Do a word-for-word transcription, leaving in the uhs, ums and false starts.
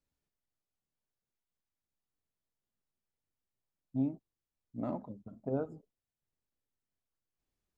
Sim, não, com certeza.